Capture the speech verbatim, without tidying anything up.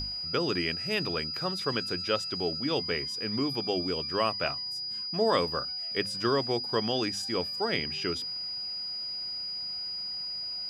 Ability and handling comes from its adjustable wheelbase and movable wheel dropouts. Moreover, its durable chromoly steel frame shows